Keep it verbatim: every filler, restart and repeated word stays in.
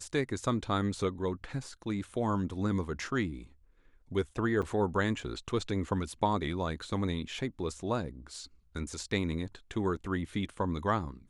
stick is sometimes a grotesquely formed limb of a tree, with three or four branches twisting from its body like so many shapeless legs and sustaining it two or three feet from the ground.